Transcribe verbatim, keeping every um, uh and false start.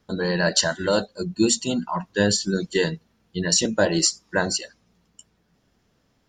Su nombre era Charlotte Augustine Hortense Lejeune, y nació en París, Francia.